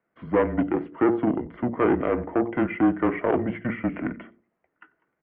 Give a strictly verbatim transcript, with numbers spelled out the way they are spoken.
Zusammen mit Espresso und Zucker in einem Cocktailshaker schaumig geschüttelt.